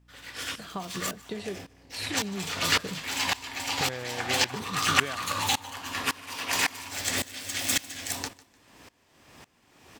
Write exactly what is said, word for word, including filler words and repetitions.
好的，就是蓄意调侃。对对对，是这样的。